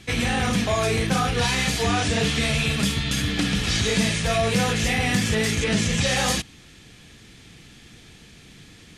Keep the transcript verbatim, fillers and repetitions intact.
young boy, you thought life was a game. You missed all your chances, just yourself.